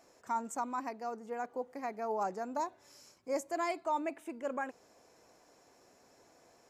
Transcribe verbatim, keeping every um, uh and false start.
खानसामा हैगा वो जिहड़ा कुक हैगा वो आ जाता। इस तरह एक कॉमिक फिगर बन